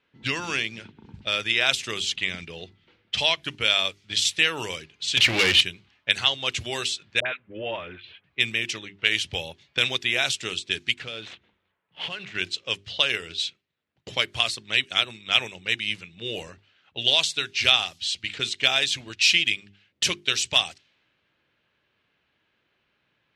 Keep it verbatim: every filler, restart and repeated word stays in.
during uh, the Astros scandal, talked about the steroid situation and how much worse that was in Major League Baseball than what the Astros did, because hundreds of players, quite possibly, maybe, I don't, I don't know, maybe even more, lost their jobs because guys who were cheating took their spot.